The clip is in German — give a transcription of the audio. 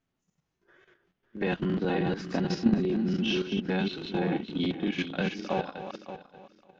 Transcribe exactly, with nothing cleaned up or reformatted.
Während seines ganzen Lebens schrieb er sowohl Jiddisch als auch